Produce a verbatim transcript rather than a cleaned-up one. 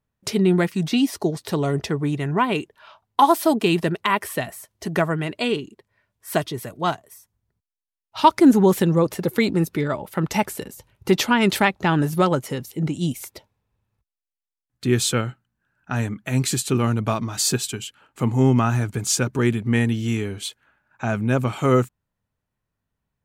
attending refugee schools to learn to read and write also gave them access to government aid, such as it was. Hawkins Wilson wrote to the Freedmen's Bureau from Texas to try and track down his relatives in the East. Dear sir, I am anxious to learn about my sisters, from whom I have been separated many years. I have never heard